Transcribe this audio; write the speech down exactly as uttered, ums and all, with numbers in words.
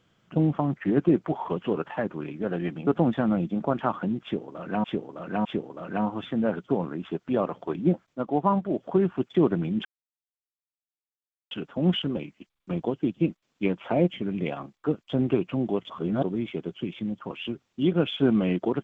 中方绝对不合作的态度也越来越明。这个动向呢，已经观察很久了，然后久了，然后久了，然后现在是做了一些必要的回应。那国防部恢复旧的名称，是同时美美国最近也采取了两个针对中国核威胁的最新的措施，一个是美国的